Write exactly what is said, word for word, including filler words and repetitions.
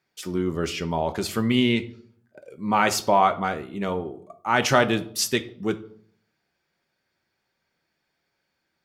Lou versus Jamal. Because for me, my spot, my you know, I tried to stick with